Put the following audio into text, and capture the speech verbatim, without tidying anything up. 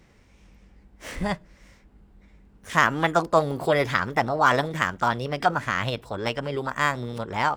ถามมันตรงๆมึงควรจะถามแต่เมื่อวานแล้วมึงถามตอนนี้มันก็มาหาเหตุผลอะไรก็ไม่รู้มาอ้างมึงหมดแล้ว